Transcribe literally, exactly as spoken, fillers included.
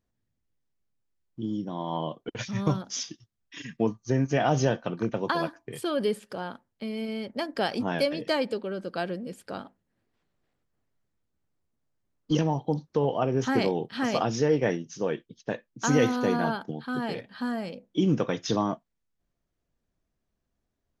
いいなぁ、羨まあしい。もう全然アジアから出たことなあ、くて。そうですか。えー、なんか行ってみはい。たいところとかあるんですか？いや、まあ本当あれですけはい、ど、はい。そうアジア以外一度は行きたい、次は行きたいなああ、と思ってはい、て、はい。インドが一番